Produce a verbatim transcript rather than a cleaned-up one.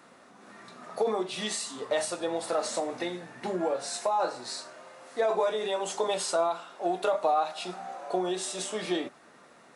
Como eu disse, essa demonstração tem duas fases e agora iremos começar outra parte com esse sujeito.